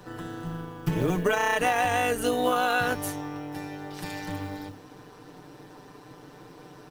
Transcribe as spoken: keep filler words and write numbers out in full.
You're bright as the what?